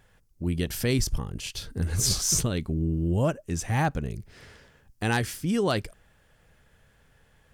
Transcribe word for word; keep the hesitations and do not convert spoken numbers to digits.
we get face punched. And it's just like, what is happening? And I feel like